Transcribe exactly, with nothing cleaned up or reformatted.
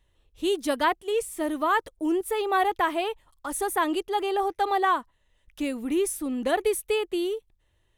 ही जगातली सर्वात उंच इमारत आहे असं सांगितलं गेलं होतं मला. केवढी सुंदर दिसतेय ती!